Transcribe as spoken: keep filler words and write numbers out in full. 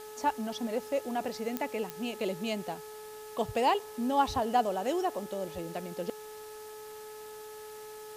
No se merece una presidenta que, las, que les mienta. Cospedal no ha saldado la deuda con todos los ayuntamientos.